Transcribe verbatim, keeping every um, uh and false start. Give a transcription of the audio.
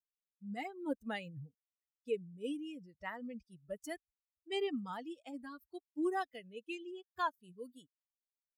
میں مطمئن ہوں کہ میری ریٹائرمنٹ کی بچت میرے مالی اہداف کو پورا کرنے کے لیے کافی ہوگی۔